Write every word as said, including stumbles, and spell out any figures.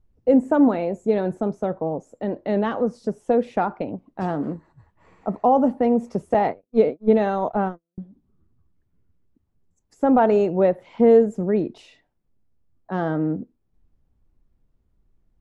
in some ways, you know, in some circles. And, and that was just so shocking. Um, of all the things to say, you, you know, um, somebody with his reach, um,